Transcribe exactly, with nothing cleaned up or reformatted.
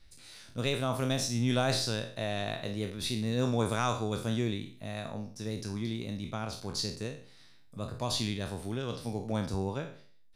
Nog even dan voor de mensen die nu luisteren uh, en die hebben misschien een heel mooi verhaal gehoord van jullie, uh, om te weten hoe jullie in die paardensport zitten, welke passie jullie daarvoor voelen, dat vond ik ook mooi om te horen.